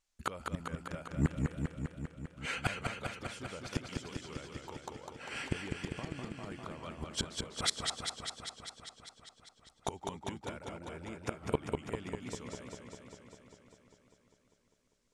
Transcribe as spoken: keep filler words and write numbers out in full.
Kahni nimeltään hän rakasti syvästi isoäiti Kokoa ja vietti paljon aikaa vanhuksen seurassa. Kokon tytär Abuelita oli eli isoäiti.